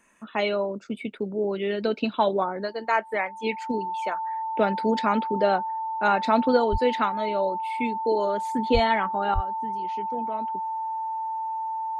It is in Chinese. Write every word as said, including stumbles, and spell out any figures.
还有出去徒步，我觉得都挺好玩儿的，跟大自然接触一下。短途、长途的，呃，长途的我最长的有去过四天，然后要自己是重装徒